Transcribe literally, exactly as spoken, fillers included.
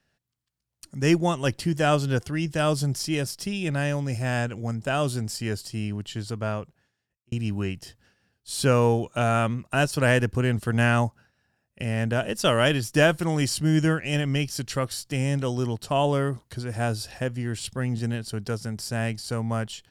They want like two thousand to three thousand C S T, and I only had one thousand C S T, which is about eighty weight. So um, that's what I had to put in for now. And uh, it's all right. It's definitely smoother, and it makes the truck stand a little taller because it has heavier springs in it, so it doesn't sag so much.